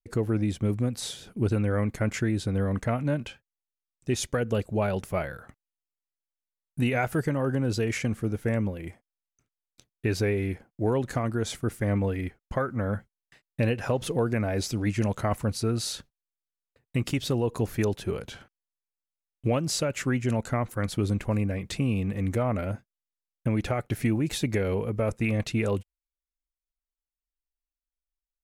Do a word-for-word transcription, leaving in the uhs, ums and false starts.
take over these movements within their own countries and their own continent, they spread like wildfire. The African Organization for the Family is a World Congress for Family partner, and it helps organize the regional conferences and keeps a local feel to it. One such regional conference was in twenty nineteen in Ghana, and we talked a few weeks ago about the anti-L G B T